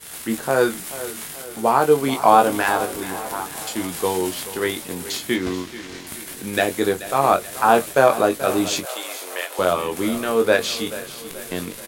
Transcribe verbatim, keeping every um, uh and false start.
Because why do we automatically have to go straight into negative thoughts? I felt like Alicia Keys meant well. We know that she can